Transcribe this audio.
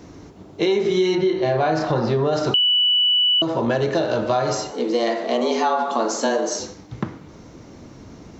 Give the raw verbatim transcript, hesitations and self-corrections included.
A V A did advise consumers to for medical advice if they have any health concerns.